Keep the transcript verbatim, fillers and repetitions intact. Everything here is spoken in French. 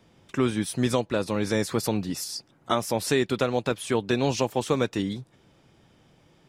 Clausus mise en place dans les années soixante-dix. Insensé et totalement absurde, dénonce Jean-François Mattei.